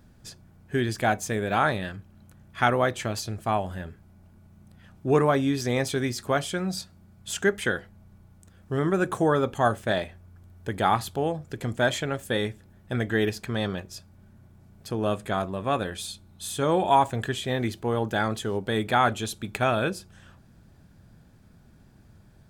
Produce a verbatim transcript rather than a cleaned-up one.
Who does God say that I am? How do I trust and follow him? What do I use to answer these questions? Scripture. Remember the core of the parfait, the gospel, the confession of faith, and the greatest commandments. To love God, love others. So often Christianity is boiled down to obey God just because,